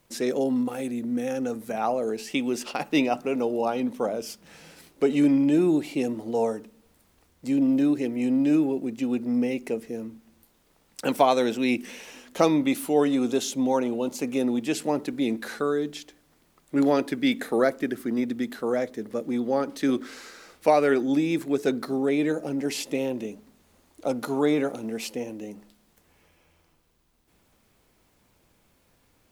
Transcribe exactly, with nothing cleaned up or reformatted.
say, "Oh, mighty man of valor," as he was hiding out in a wine press. But you knew him, Lord. You knew him. You knew what would you would make of him. And Father, as we come before you this morning, once again, we just want to be encouraged. We want to be corrected if we need to be corrected. But we want to, Father, leave with a greater understanding. A greater understanding.